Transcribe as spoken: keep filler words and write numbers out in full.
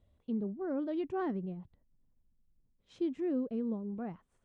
in the world are you driving at? She drew a long breath.